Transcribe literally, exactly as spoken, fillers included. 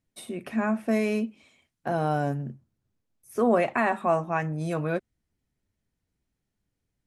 许咖啡，嗯、作为爱好的话，你有没有